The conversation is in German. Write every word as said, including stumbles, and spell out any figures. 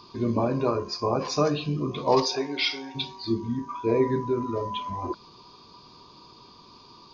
der Gemeinde als Wahrzeichen und Aushängeschild sowie prägende Landmarke.